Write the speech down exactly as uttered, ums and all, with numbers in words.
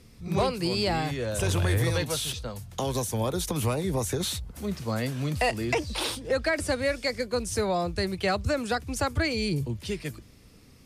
Muito bom, dia. bom dia. Sejam bem-vindos. Como é que vocês estão? Ao Já São Horas, estamos bem? E vocês? Muito bem, muito felizes. Eu quero saber o que é que aconteceu ontem, Miquel. Podemos já começar por aí. O que é que aconteceu?